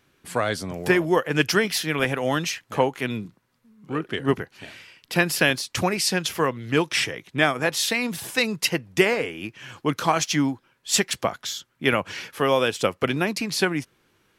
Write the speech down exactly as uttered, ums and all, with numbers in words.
fries in the world. They were. And the drinks, you know, they had orange, yeah. Coke, and root beer. Root beer. Yeah. ten cents, twenty cents for a milkshake. Now, that same thing today would cost you six bucks, you know, for all that stuff. But in nineteen seventy,